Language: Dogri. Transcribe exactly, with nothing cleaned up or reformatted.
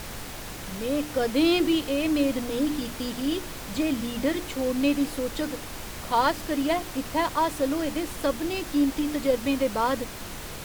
में कदें बी एह् मेद नेईं कीती ही जे लीडर छोड़ने दी सोचग, खास करियै इत्थै हासल होए दे सभनें कीमती तजरबें दे बाद।